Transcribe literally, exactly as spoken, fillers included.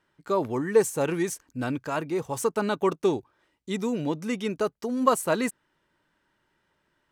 ಬೈಕ ಒಳ್ಳೆ ಸರ್ವಿಸ್ ನನ್ ಕಾರ್ಗೆ ಹೊಸತನ್ನ ಕೊಡ್ತು. ಇದು ಮೊದ್ಲಿಗಿಂತ ತುಂಬಾ ಸಲೀಸಾಗಿದೆ!